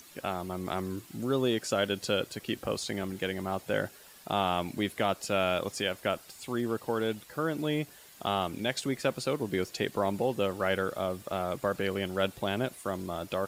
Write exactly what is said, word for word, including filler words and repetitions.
Um, I'm I'm really excited to to keep posting them and getting them out there. Um, we've got uh, let's see, I've got three recorded currently. Um, next week's episode will be with Tate Brumble, the writer of uh, Barbalian Red Planet from uh, Dark